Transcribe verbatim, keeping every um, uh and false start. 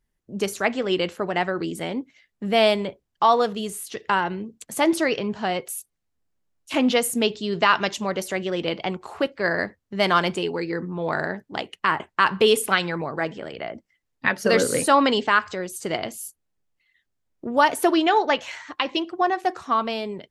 dysregulated for whatever reason, then all of these um, sensory inputs can just make you that much more dysregulated and quicker than on a day where you're more like at, at baseline, you're more regulated. Absolutely. So there's so many factors to this. What, so we know, like, I think one of the common